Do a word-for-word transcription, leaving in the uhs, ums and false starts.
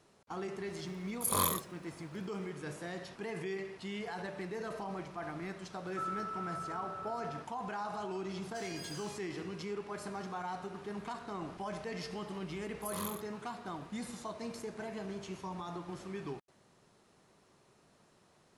A Lei treze de mil novecentos e cinquenta e cinco de dois mil e dezessete prevê que, a depender da forma de pagamento, o estabelecimento comercial pode cobrar valores diferentes, ou seja, no dinheiro pode ser mais barato do que no cartão, pode ter desconto no dinheiro e pode não ter no cartão. Isso só tem que ser previamente informado ao consumidor.